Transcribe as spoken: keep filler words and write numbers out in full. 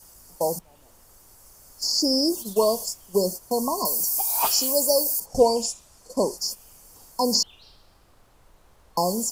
She works with her mind. She was a horse coach. And she